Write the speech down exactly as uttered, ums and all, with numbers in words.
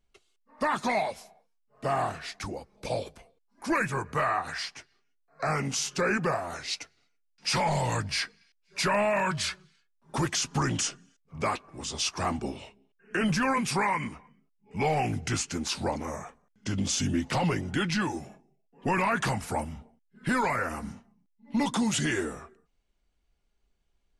Back off! Bashed to a pulp. Greater bashed. And stay bashed. Charge! Charge! Quick sprint. That was a scramble. Endurance run! Long distance runner. Didn't see me coming, did you? Where'd I come from? Here I am. Look who's here.